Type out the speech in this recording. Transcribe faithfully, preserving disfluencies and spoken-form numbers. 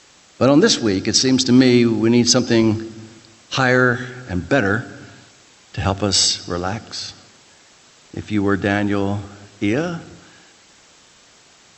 But on this week, it seems to me we need something higher and better to help us relax. If you were Daniel Ea,